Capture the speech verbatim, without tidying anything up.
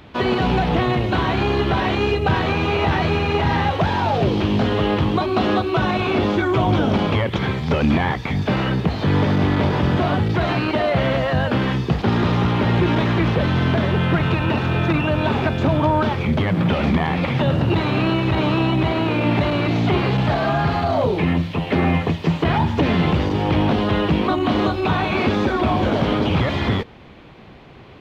Get the knack. Get the knack. Just me, me, me, me. She's so sexy. My, my, my, my, Sharona. Get it.